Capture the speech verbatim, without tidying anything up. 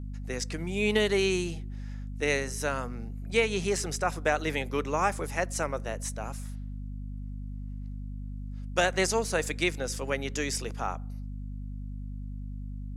there's community, there's, um, yeah, you hear some stuff about living a good life. We've had some of that stuff. But there's also forgiveness for when you do slip up.